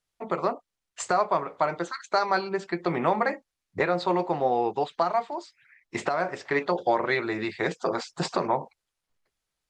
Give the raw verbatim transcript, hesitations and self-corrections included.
perdón. Estaba, para, para empezar, estaba mal escrito mi nombre, eran solo como dos párrafos, y estaba escrito horrible, y dije, esto, esto, esto no.